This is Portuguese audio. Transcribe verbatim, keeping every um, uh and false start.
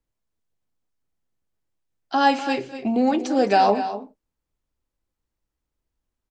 Ai, foi muito legal.